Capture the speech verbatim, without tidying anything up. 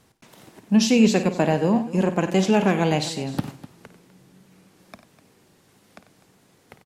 No siguis acaparador i reparteix la regalèssia.